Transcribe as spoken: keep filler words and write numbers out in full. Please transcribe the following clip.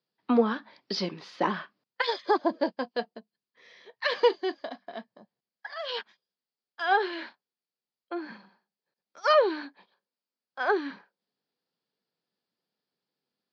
Moi, j'aime ça.